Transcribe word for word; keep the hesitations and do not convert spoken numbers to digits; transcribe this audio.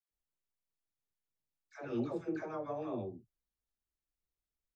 Cara, eu nunca fui no carnaval não.